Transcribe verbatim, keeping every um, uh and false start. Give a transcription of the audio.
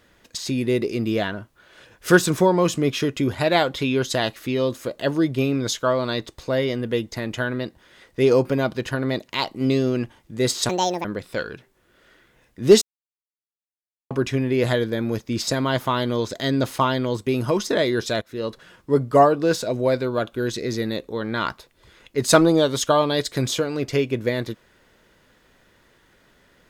seeded Indiana. First and foremost, make sure to head out to your Sack Field for every game the Scarlet Knights play in the Big Ten tournament. They open up the tournament at noon this Sunday, November third. This opportunity ahead of them with the semifinals and the finals being hosted at your Sack Field, regardless of whether Rutgers is in it or not. It's something that the Scarlet Knights can certainly take advantage of.